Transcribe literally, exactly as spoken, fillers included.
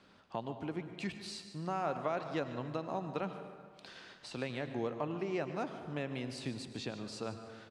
Han opplever Guds nærvær gjennom den andre. Så lenge jeg går alene med min synsbekjennelse,